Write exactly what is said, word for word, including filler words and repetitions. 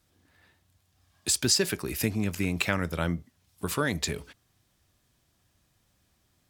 Specifically, thinking of the encounter that I'm referring to,